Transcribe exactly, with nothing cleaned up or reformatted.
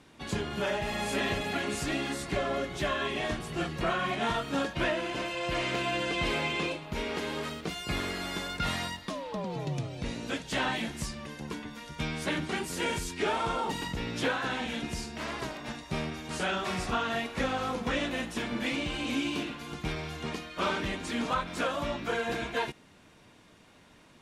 To play San Francisco Giants, the pride of the Bay. The Giants, San Francisco Giants. Sounds like a winner to me. On into October.